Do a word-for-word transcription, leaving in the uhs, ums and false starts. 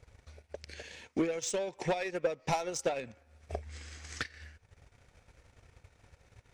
We are so quiet about Palestine.